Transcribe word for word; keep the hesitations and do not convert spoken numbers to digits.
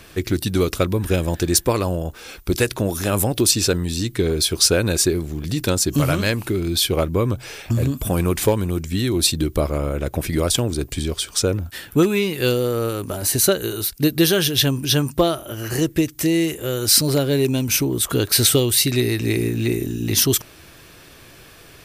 Avec le titre de votre album, Réinventer l'espoir, là, on, peut-être qu'on réinvente aussi sa musique euh, sur scène. C'est, vous le dites, hein, c'est pas mm-hmm. la même que sur album. Mm-hmm. Elle prend une autre forme, une autre vie, aussi de par euh, la configuration. Vous êtes plusieurs sur scène. Oui, oui, euh, bah, c'est ça. Déjà, j'aime, j'aime pas répéter euh, sans arrêt les mêmes choses, que, que ce soit aussi les, les, les, les choses